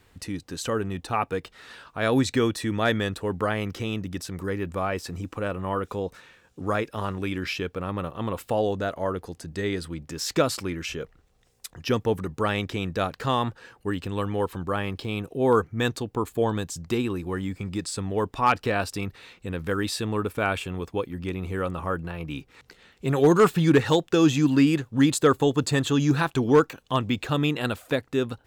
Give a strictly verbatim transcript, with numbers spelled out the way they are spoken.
to, to start a new topic, I always go to my mentor, Brian Cain, to get some great advice, and he put out an article right on leadership, and I'm gonna I'm gonna follow that article today as we discuss leadership. Jump over to brian cain dot com where you can learn more from Brian Cain, or Mental Performance Daily, where you can get some more podcasting in a very similar to fashion with what you're getting here on the Hard ninety. In order for you to help those you lead reach their full potential, you have to work on becoming an effective